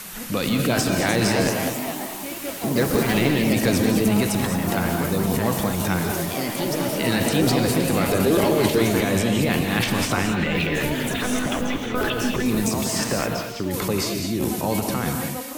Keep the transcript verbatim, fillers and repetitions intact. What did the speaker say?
But you've got some guys that they're putting their name in because maybe they didn't get some playing time, or they want more playing time. And a team's going to think about that. They're always bringing guys in. You got National Signing Day here. Bringing in some studs to replace you all the time.